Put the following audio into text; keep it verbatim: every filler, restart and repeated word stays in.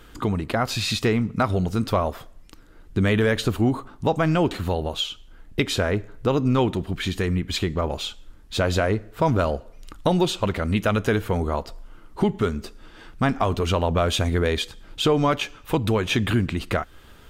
het communicatiesysteem naar honderdtwaalf. De medewerkster vroeg wat mijn noodgeval was. Ik zei dat het noodoproepsysteem niet beschikbaar was. Zij zei van wel. Anders had ik haar niet aan de telefoon gehad. Goed punt. Mijn auto zal al buis zijn geweest. So much voor Deutsche Gründlichkeit.